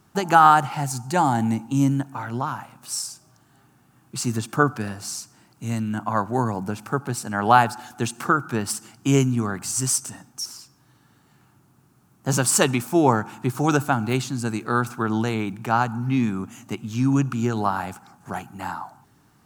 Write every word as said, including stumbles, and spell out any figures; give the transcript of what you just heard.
that God has done in our lives. You see, there's purpose in our world. There's purpose in our lives. There's purpose in your existence. As I've said before, before the foundations of the earth were laid, God knew that you would be alive right now.